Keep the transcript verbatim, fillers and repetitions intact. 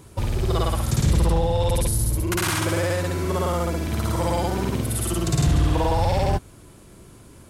Männen kommt